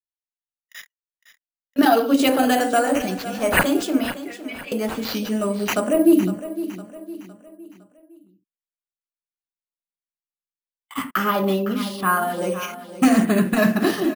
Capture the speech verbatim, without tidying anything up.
Não, eu curtia quando era adolescente. Recentemente, ele assisti de novo só pra me rir. Ai, nem me fala, Alex.